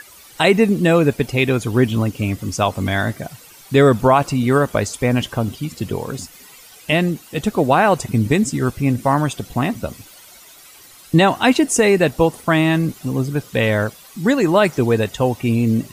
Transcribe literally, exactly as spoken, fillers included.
I didn't know that potatoes originally came from South America. They were brought to Europe by Spanish conquistadors, and it took a while to convince European farmers to plant them. Now, I should say that both Fran and Elizabeth Bear really liked the way that Tolkien